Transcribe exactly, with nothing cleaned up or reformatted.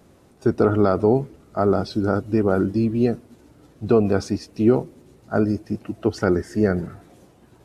Se trasladó a la ciudad de Valdivia, donde asistió al Instituto Salesiano.